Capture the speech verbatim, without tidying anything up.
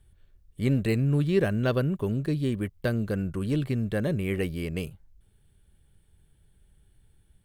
இன்றென்னுயி ரன்னவன் கொங்கையை விட்டங்கன் றுயில்கின்றன னேழையேனே.